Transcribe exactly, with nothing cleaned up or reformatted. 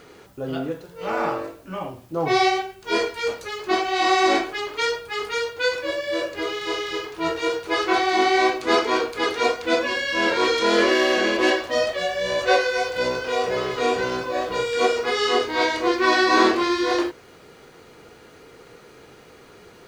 La Julieta? Ah, não. Não.